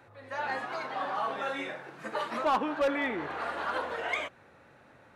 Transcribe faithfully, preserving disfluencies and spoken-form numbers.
Baahubali Baahubali